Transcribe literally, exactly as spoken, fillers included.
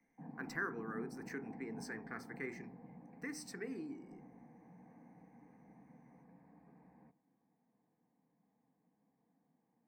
and terrible roads that shouldn't be in the same classification. This, to me...